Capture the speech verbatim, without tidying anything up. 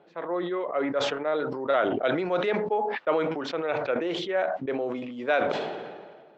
desarrollo habitacional rural. Al mismo tiempo, estamos impulsando una estrategia de movilidad